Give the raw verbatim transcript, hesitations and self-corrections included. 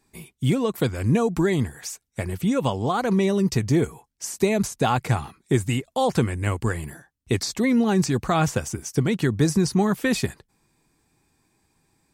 you look for the no-brainers. And if you have a lot of mailing to do, Stamps dot com is the ultimate no-brainer. It streamlines your processes to make your business more efficient.